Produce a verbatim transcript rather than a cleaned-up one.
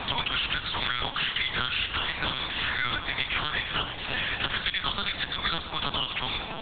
zur Unterstützung lustiger Steine für Elektronik. Das wird jetzt auch noch nicht zugelassen unter Achtung.